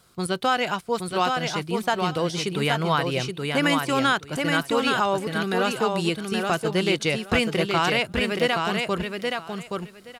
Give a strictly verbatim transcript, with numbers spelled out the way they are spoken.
Vânzătoare a fost luată în ședința din douăzeci și doi ianuarie. De menționat că senatorii au avut numeroase obiecții față de lege, printre care prevederea conform